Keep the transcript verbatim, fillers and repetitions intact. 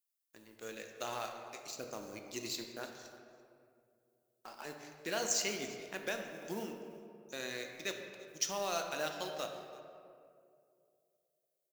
Hani böyle daha iş adamlığı, girişim falan. A- Hani biraz şey gibi. Yani ben bunun e, bir de bu çağla alakalı da